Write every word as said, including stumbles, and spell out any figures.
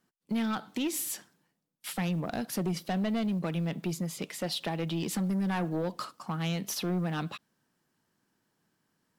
Now, this framework, so this feminine embodiment business success strategy, is something that I walk clients through when I'm